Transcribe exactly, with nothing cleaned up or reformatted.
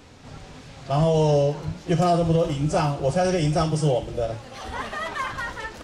然后又看到这么多营帐，我猜这个营帐不是我们的。